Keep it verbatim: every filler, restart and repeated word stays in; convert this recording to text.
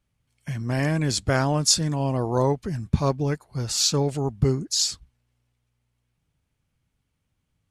A man is balancing on a rope in public with silver boots.